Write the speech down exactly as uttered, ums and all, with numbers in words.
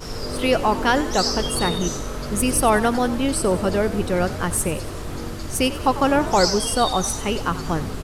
শ্ৰী অকাল তখত চাহিব, যি স্বৰ্ণ মন্দিৰ চৌহদৰ ভিতৰত আছে, শিখসকলৰ সৰ্বোচ্চ অস্থায়ী আসন।